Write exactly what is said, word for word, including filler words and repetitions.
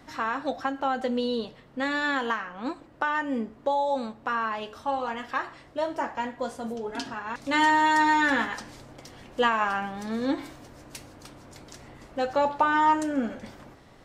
นะคะหกขั้นตอนจะมีหน้าหลังปั้นโป้งปลายคอนะคะเริ่มจากการกดสบู่นะคะหน้าหลังแล้วก็ปั้น